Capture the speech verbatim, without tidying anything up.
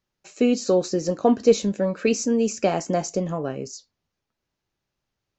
food sources and competition for increasingly scarce nesting hollows.